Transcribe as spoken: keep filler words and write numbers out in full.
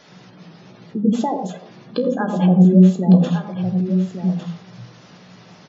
Besides, those are the happiest life.